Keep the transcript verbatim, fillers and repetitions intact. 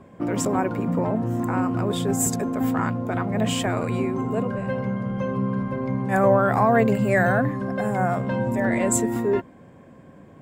There's a lot of people. Um, I was just at the front, but I'm going to show you a little bit. Now we're already here. Um, there is a food